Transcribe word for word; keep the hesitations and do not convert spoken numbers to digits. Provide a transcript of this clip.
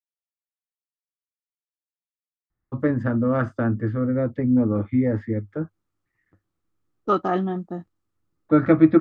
Pensando bastante sobre la tecnología, ¿cierto? Totalmente. ¿Cuál capítulo